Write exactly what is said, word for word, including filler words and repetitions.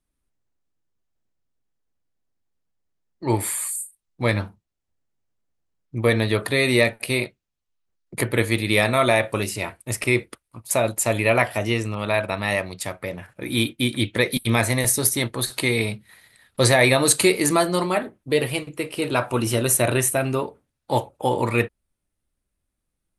Uf, bueno, bueno, yo creería que, que preferiría no la de policía. Es que sal- salir a la calle es no, la verdad me daría mucha pena. Y, y, y, pre- y más en estos tiempos que, o sea, digamos que es más normal ver gente que la policía lo está arrestando o, o